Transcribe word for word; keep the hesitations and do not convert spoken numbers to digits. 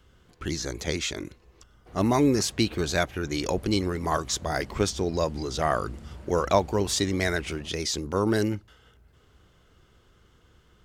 presentation. Among the speakers after the opening remarks by Crystal Love Lazard were Elk Grove City Manager Jason Berman,